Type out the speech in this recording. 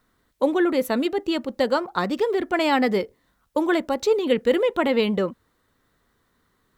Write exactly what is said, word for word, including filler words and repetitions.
உங்களுடைய சமீபத்திய புத்தகம் அதிகம் விற்பனையானது, உங்களைப் பற்றி நீங்கள் பெருமைப்பட வேண்டும்.